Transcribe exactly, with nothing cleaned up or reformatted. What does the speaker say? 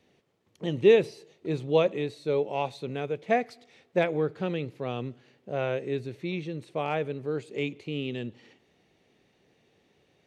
And this is what is so awesome. Now, the text that we're coming from uh, is Ephesians five and verse eighteen. And